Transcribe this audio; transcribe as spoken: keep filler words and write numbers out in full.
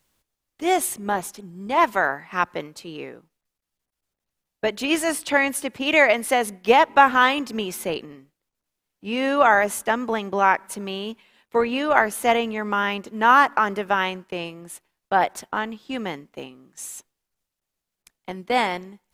This must never happen to you. But Jesus turns to Peter and says, get behind me, Satan. You are a stumbling block to me, for you are setting your mind not on divine things, but on human things. And then